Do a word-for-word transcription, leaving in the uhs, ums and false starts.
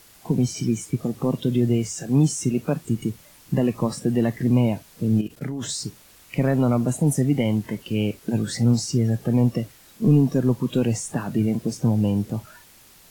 con missilisti col porto di Odessa, missili partiti dalle coste della Crimea, quindi russi, che rendono abbastanza evidente che la Russia non sia esattamente un interlocutore stabile in questo momento.